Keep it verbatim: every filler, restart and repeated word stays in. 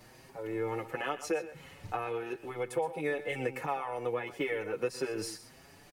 however you want to pronounce it. Uh, we were talking in the car on the way here that this is